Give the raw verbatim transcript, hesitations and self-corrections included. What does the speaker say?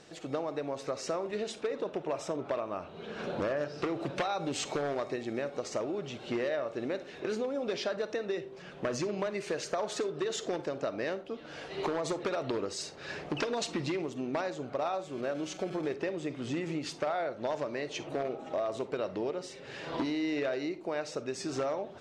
Dá uma demonstração de respeito à população do Paraná, né? Preocupados com o atendimento da saúde, que é o atendimento, eles não iam deixar de atender, mas iam manifestar o seu descontentamento com as operadoras. Então nós pedimos mais um prazo, né? Nos comprometemos inclusive em estar novamente com as operadoras e aí com essa decisão